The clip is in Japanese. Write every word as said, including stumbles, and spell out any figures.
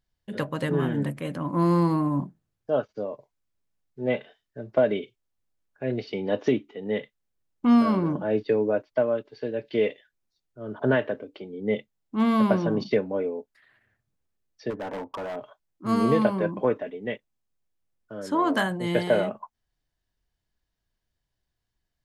いうとこでもあるんだけど、うん。そうそう。ね。やっぱり、飼い主に懐いてね、うん、あの愛情が伝わるとそれだけあの離れた時にね、うん、やっぱ寂しい思いをするだろうから、うん、犬だとやっぱ吠えたりね。あのそうだね。もしかしたら